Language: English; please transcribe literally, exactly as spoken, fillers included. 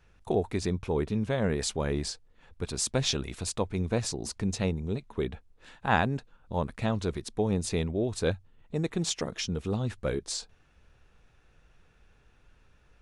Cork is employed in various ways, but especially for stopping vessels containing liquid, and, on account of its buoyancy in water, in the construction of lifeboats.